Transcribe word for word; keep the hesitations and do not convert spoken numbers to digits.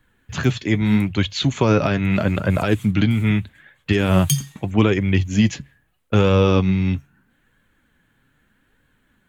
trifft eben durch Zufall einen, einen, einen alten Blinden, der, obwohl er eben nicht sieht, ähm,